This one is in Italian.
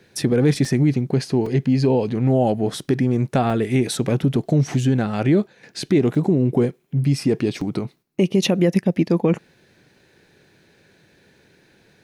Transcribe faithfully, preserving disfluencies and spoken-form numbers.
Grazie per averci seguito in questo episodio nuovo, sperimentale e soprattutto confusionario. Spero che comunque vi sia piaciuto. E che ci abbiate capito qualcosa.